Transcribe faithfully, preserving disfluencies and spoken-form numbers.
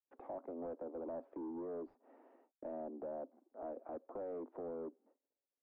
talking with over the last few years. And uh, I, I pray for